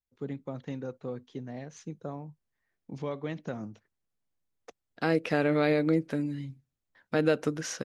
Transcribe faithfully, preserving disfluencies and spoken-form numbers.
Por enquanto ainda tô aqui nessa, então vou aguentando. Ai, cara, vai aguentando aí. Vai dar tudo certo.